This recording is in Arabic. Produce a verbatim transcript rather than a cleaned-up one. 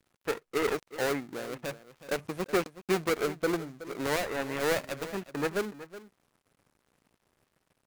اي اس اي يعني ارتفيشال سوبر انتليجنس اللي هو يعني هو داخل في ليفل